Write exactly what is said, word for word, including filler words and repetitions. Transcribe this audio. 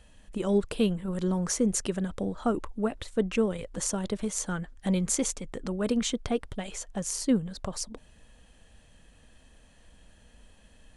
The old king, who had long since given up all hope, wept for joy at the sight of his son, and insisted that the wedding should take place as soon as possible.